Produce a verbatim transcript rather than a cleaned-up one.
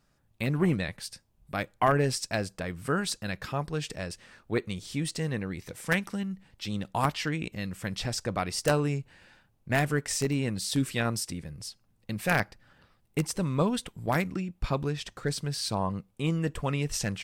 and remixed by artists as diverse and accomplished as Whitney Houston and Aretha Franklin, Gene Autry and Francesca Battistelli, Maverick City and Sufjan Stevens. In fact, it's the most widely published Christmas song in the twentieth century.